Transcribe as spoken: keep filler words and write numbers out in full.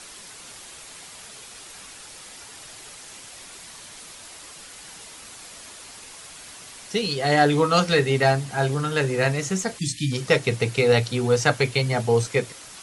Sí, hay algunos le dirán, algunos le dirán, es esa cosquillita que te queda aquí o esa pequeña voz que